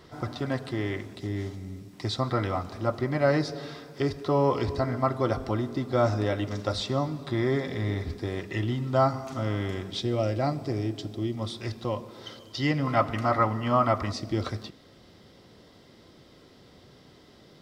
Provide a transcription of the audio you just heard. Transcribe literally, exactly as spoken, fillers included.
Cuestiones que, que, que son relevantes. La primera es, esto está en el marco de las políticas de alimentación que este, el INDA eh, lleva adelante. De hecho, tuvimos esto, tiene una primera reunión a principio de gestión.